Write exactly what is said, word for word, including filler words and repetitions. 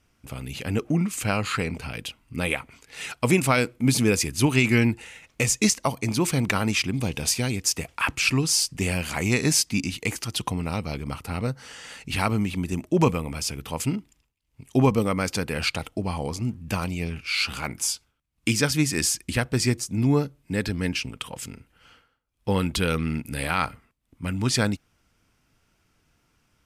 War nicht eine Unverschämtheit. Naja, auf jeden Fall müssen wir das jetzt so regeln. Es ist auch insofern gar nicht schlimm, weil das ja jetzt der Abschluss der Reihe ist, die ich extra zur Kommunalwahl gemacht habe. Ich habe mich mit dem Oberbürgermeister getroffen. Oberbürgermeister der Stadt Oberhausen, Daniel Schranz. Ich sag's wie es ist, ich habe bis jetzt nur nette Menschen getroffen. Und ähm, naja, man muss ja nicht